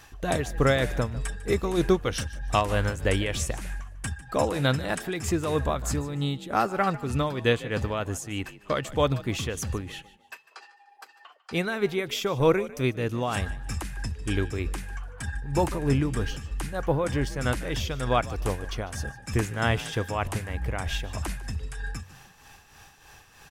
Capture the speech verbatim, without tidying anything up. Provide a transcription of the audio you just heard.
Та й з проектом. І коли тупиш, але не здаєшся. Коли на Нетфліксі залипав цілу ніч, а зранку знову йдеш рятувати світ, хоч подумки ще спиш. І навіть якщо горить твій дедлайн, люби. Бо коли любиш, не погоджуєшся на те, що не варто твого часу. Ти знаєш, що вартий найкращого.